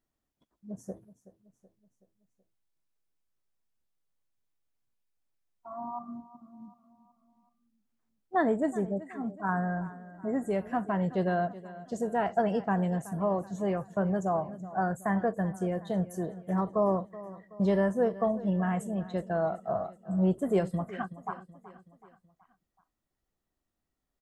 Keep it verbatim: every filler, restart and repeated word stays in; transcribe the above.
不是不是不是不是不是。哦，那你自己的看法呢？你自己的看法，你觉得就是在二零一八年的时候，就是有分那种呃三个等级的卷子，然后够，你觉得是公平吗？还是你觉得呃你自己有什么看法？